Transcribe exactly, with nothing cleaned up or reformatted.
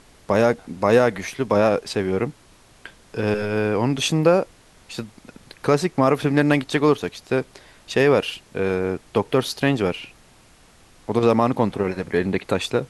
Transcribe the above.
Baya baya güçlü, baya seviyorum. Ee, onun dışında işte klasik Marvel filmlerinden gidecek olursak işte şey var. E, Doctor Strange var. O da zamanı kontrol edebiliyor elindeki taşla.